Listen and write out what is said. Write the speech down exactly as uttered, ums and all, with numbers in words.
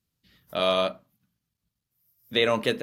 Uh, they don't get